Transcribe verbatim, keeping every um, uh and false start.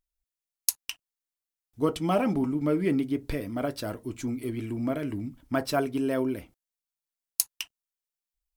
Got marambulu ma wiye nigi pe marachar ochung' ewi lum maralum machal gi lew le.